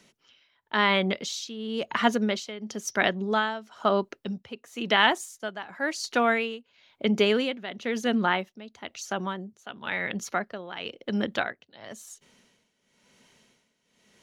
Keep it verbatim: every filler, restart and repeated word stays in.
And she has a mission to spread love, hope, and pixie dust so that her story and daily adventures in life may touch someone somewhere and spark a light in the darkness.